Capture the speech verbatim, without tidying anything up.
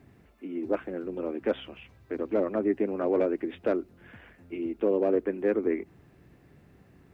y bajen el número de casos. Pero claro, nadie tiene una bola de cristal y todo va a depender de